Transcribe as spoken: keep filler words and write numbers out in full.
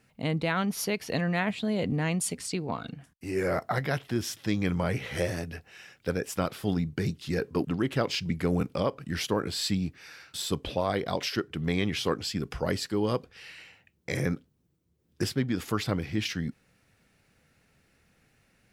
and down six internationally at nine sixty-one. Yeah, I got this thing in my head that it's not fully baked yet, but the rig count should be going up. You're starting to see supply outstrip demand. You're starting to see the price go up. And this may be the first time in history